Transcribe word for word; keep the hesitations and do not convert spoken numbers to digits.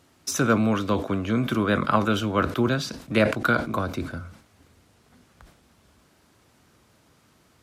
A la resta de murs del conjunt trobem altres obertures d'època gòtica.